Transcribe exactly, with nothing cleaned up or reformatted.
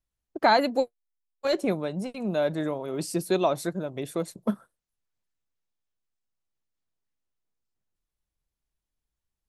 感觉不我也挺文静的这种游戏，所以老师可能没说什么。